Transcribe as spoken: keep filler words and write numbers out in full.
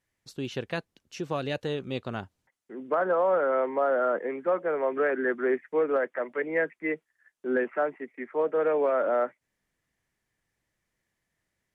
توی شرکت چه فعالیت میکنه؟ بله ما امضا کردم امروز لیبر اسپورت و کمپانی است که لیسانس فیفا داره و